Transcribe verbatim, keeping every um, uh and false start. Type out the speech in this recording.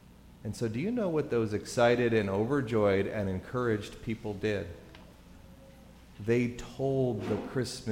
And so do you know what those excited and overjoyed and encouraged people did? They told the Christmas